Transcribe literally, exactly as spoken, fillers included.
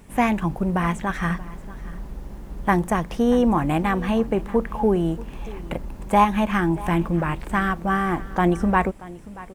แฟนของคุณบาสล่ะคะหลังจากที่หมอแนะนำให้ไปพูดคุยแจ้งให้ทางแฟนคุณบาสทราบว่าตอนนี้คุณบาส